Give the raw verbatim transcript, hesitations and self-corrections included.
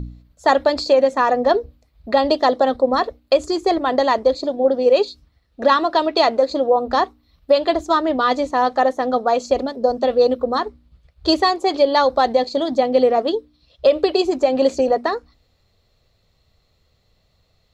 సర్పంచ్ చేద సారంగం, గండి కల్పన Kumar, STCL మండల అధ్యక్షులు మూడు వీరేష్, గ్రామ కమిటీ అధ్యక్షులు ఓంకార్, వెంకటస్వామి మాజీ సహకార సంఘం vice chairman దొంతర Venukumar, Kisan cell జిల్లా ఉపాధ్యక్షులు జంగిలి రవి, ఎంపీటీసీ జంగిలి శ్రీలత,